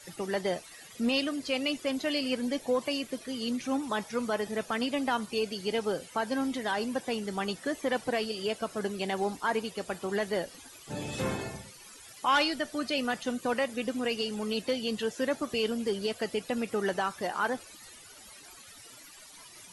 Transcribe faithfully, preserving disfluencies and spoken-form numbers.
அறிவிக்கப்பட்டுள்ளது. மேலும் சென்னை சென்ட்ரலில் இருந்து கோட்டயத்துக்கு இன்றும் மற்றும் வருகிற பனிரெண்டாம் தேதி இரவு பதினொன்று ஐம்பத்தைந்து மணிக்கு சிறப்பு ரயில் இயக்கப்படும் எனவும் அறிவிக்கப்பட்டுள்ளது. ஆயுத பூஜை மற்றும் தொடர் விடுமுறையை முன்னிட்டு இன்று சிறப்பு பேருந்து இயக்க திட்டமிட்டுள்ளதாக அரசு